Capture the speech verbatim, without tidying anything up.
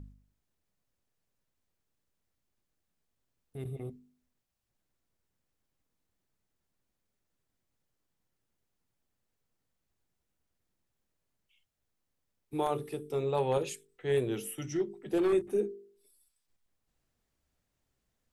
Hı hı. Marketten lavaş, peynir, sucuk. Bir de neydi?